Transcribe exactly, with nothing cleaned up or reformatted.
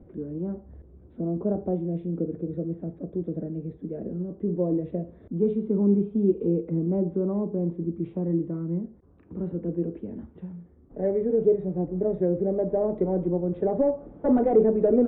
Ironia. Sono ancora a pagina cinque perché mi sono messa a tutto tranne che studiare, non ho più voglia, cioè dieci secondi sì e eh, mezzo no, penso di pisciare l'esame, però sono davvero piena, cioè. Raga, vi giuro che ieri sono stata più brava, sono fino a mezzanotte, ma oggi proprio non ce la fo, però magari capito almeno